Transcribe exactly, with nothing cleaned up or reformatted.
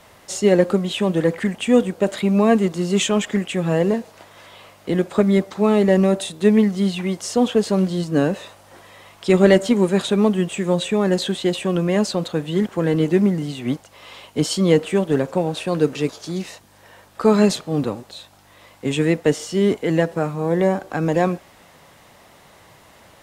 C'est à la Commission de la Culture, du Patrimoine et des Échanges culturels. Et le premier point est la note deux mille dix-huit cent soixante-dix-neuf, qui est relative au versement d'une subvention à l'association Nouméa Centre-Ville pour l'année deux mille dix-huit et signature de la convention d'objectifs correspondante. Et je vais passer la parole à Madame